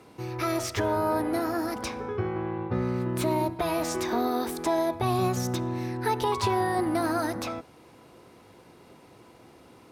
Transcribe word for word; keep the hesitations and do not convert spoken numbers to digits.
Astronaut, the best of the best, I kid you not.